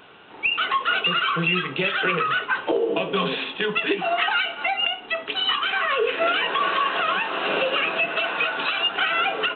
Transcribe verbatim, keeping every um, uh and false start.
It's for you to get rid of those stupid...